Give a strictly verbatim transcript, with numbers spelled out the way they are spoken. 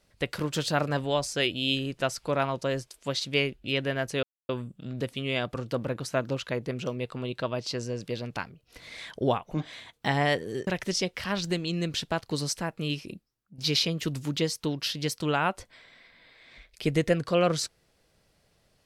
te krucze czarne włosy i ta skóra, no to jest właściwie jedyne, co ją definiuje oprócz dobrego serduszka i tym, że umie komunikować się ze zwierzętami. Wow. E, praktycznie w każdym innym przypadku z ostatnich dziesięć, dwadzieścia, trzydzieści lat, kiedy ten kolor